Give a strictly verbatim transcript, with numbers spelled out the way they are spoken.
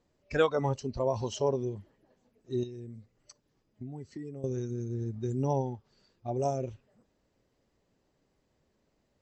Creo que hemos hecho un trabajo sordo y muy fino de, de- de- de no hablar